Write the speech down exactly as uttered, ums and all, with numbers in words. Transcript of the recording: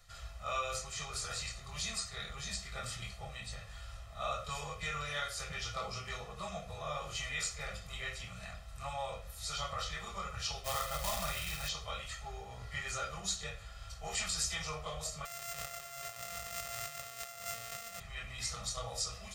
э, случилось российско-грузинское, грузинский конфликт, помните, э, то первая реакция, опять же, того же Белого дома была очень резкая, негативная. Но в США прошли выборы, пришел Барак Обама и начал политику перезагрузки. В общем-то, с тем же руководством премьер-министром оставался Путин.